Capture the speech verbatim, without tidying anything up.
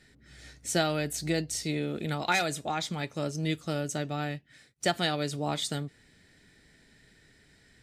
So it's good to, you know, I always wash my clothes, new clothes I buy. Definitely always wash them.